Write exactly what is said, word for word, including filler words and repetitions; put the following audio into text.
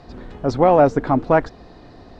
as well as the complex